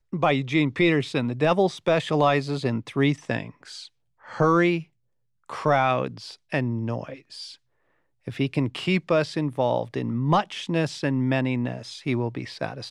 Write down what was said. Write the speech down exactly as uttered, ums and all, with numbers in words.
by Eugene Peterson, the devil specializes in three things: hurry, crowds, and noise. If he can keep us involved in muchness and manyness, he will be satisfied.